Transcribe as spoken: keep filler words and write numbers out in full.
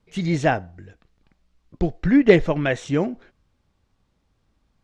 utilisable. Pour plus d'informations,